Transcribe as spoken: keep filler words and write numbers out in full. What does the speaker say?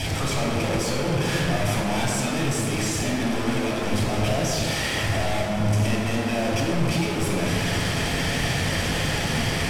First one also uh, from last Sunday is the Sam and Marie Weapons podcast. Um, and then uh, Jordan Peele was there.